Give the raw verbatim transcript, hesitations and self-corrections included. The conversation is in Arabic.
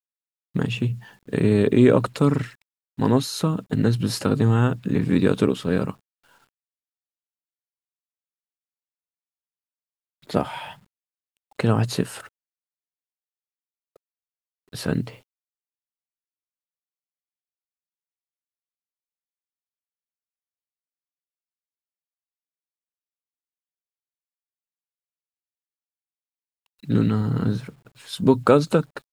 ماشي. ايه إيه اكتر منصة الناس بتستخدمها للفيديوهات القصيرة؟ صح. كده واحد صفر. اسألني. لونها ازرق، فيسبوك قصدك؟